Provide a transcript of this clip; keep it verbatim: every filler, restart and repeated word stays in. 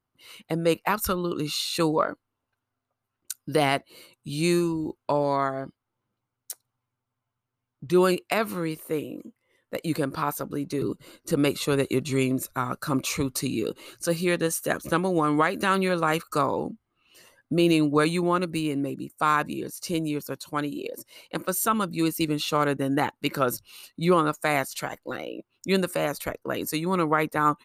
and make absolutely sure that you are doing everything that you can possibly do to make sure that your dreams uh, come true to you. So here are the steps. Number one, write down your life goal, meaning where you want to be in maybe five years, ten years, or twenty years. And for some of you, it's even shorter than that because you're on the fast track lane. You're in the fast track lane. So you want to write down